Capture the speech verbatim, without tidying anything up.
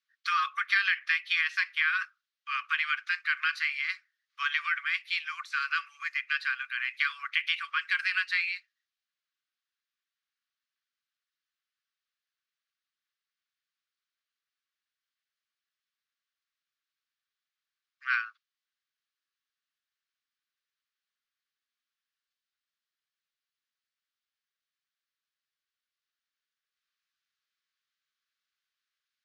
तो आपको क्या लगता है कि ऐसा क्या अ, परिवर्तन करना चाहिए बॉलीवुड में कि लोग ज्यादा मूवी देखना चालू करें? क्या ओटीटी को बंद कर देना चाहिए? हाँ।